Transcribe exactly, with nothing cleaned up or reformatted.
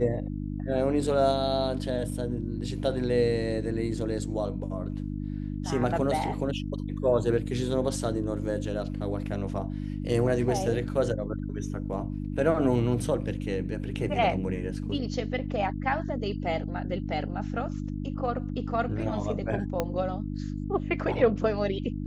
È un'isola, cioè, sta nelle città delle, delle isole Svalbard. Sì, Ah, ma conosci- vabbè. conosciamo tre cose perché ci sono passato in Norvegia in realtà qualche anno fa e una di queste tre Ok. cose era proprio questa qua. Però non, non so il perché, perché è vietato Eh, morire, scusa. dice perché a causa dei perma- del permafrost i, corp- i corpi non No, si vabbè. decompongono e quindi non puoi morire.